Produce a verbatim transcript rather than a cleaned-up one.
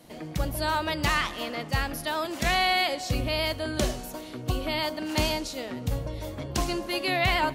One summer night in a dimestone dress, she had the looks, he had the mansion, and you can figure out